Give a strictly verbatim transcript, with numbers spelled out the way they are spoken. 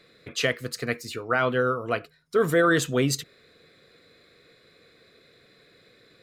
check if it's connected to your router, or like there are various ways to